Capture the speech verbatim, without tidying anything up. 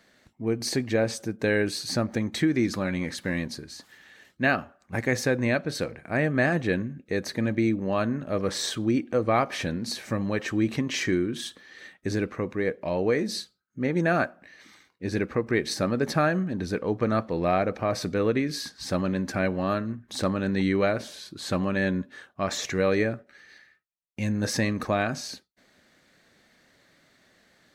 would suggest that there's something to these learning experiences. Now, like I said in the episode, I imagine it's going to be one of a suite of options from which we can choose. Is it appropriate always? Maybe not. Is it appropriate some of the time? And does it open up a lot of possibilities? Someone in Taiwan, someone in the U S, someone in Australia in the same class?